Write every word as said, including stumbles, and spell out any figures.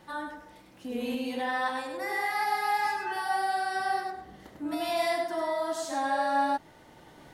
Királynemben méltóság.